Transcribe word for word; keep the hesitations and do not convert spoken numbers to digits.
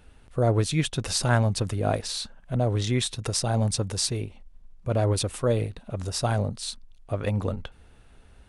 For I was used to the silence of the ice, and I was used to the silence of the sea, but I was afraid of the silence of England.